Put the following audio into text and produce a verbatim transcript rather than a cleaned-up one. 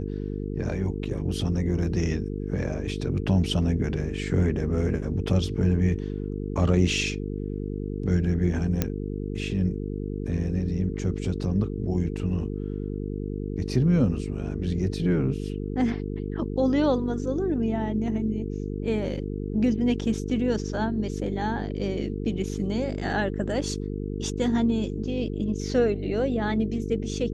ya yok ya bu sana göre değil veya işte bu Tom sana göre şöyle böyle bu tarz böyle bir arayış, böyle bir hani işin e, ne diyeyim çöp çatanlık boyutunu getirmiyorsunuz mu? Yani biz getiriyoruz. Oluyor, olmaz olur mu yani, hani e, gözüne kestiriyorsa mesela e, birisini arkadaş, işte hani di- söylüyor yani, biz de bir şekilde